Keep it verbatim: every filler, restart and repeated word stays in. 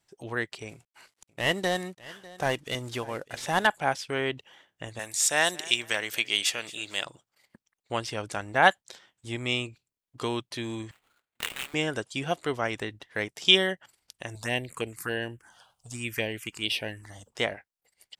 working. And then type in your Asana password and then send a verification email. Once you have done that, you may go to email that you have provided right here and then confirm the verification right there.